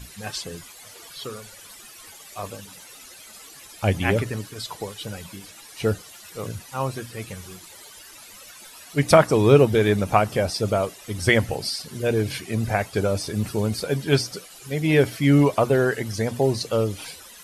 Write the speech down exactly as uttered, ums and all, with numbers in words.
message, a sermon, of an idea, academic discourse, an idea. Sure. So yeah. How is it taken root? We've talked a little bit in the podcast about examples that have impacted us, influenced, and just maybe a few other examples of